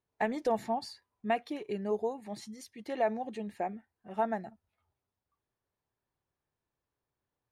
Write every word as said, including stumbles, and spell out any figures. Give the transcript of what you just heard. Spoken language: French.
Amis d'enfance, Makee et Noro vont s'y disputer l'amour d'une femme, Ramana.